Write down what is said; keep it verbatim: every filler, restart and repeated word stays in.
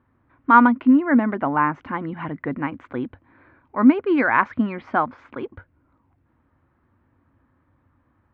Mama, can you remember the last time you had a good night's sleep? Or maybe you're asking yourself, sleep?